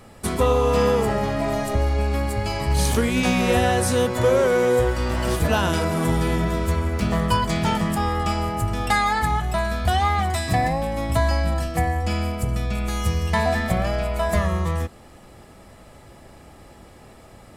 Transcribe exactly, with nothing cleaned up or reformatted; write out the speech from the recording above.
Free as a bird flying home.